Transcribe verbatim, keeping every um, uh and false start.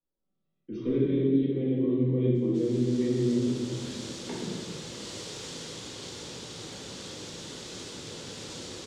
Euskal Herriaren bilakaera ekonomikoaren ordenamenduaren inguruan?